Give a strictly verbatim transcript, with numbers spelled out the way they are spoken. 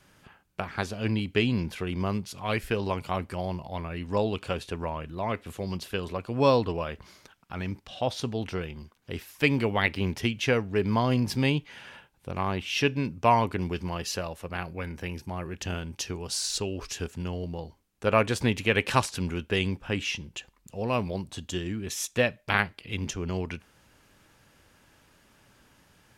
that has only been three months, I feel like I've gone on a roller coaster ride. Live performance feels like a world away, an impossible dream. A finger-wagging teacher reminds me that I shouldn't bargain with myself about when things might return to a sort of normal. That I just need to get accustomed with being patient. All I want to do is step back into an ordered